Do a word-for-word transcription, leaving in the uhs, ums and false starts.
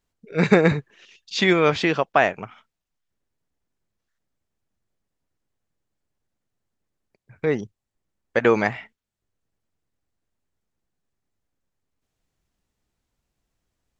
ชื่อชื่อเขาแปลกเนาะเฮ้ยไปดูไหม